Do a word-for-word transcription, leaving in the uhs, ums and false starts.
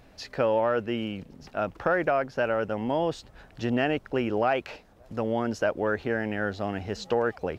Mexico are the uh, prairie dogs that are the most genetically like the ones that were here in Arizona historically.